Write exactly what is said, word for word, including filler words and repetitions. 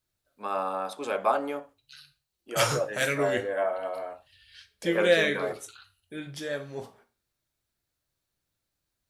Ma scusa, il bagno? Io la Era lui. Era... Ti era prego, il gemmo.